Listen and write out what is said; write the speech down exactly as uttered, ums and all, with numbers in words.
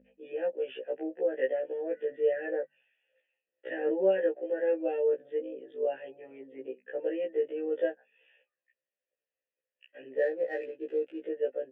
ya ƙunshi abubuwa da dama wadda zai hana taruwa da kuma rabawar jini zuwa hanyoyin jini, kamar yadda dai wata jami'ar likitoci ta Japan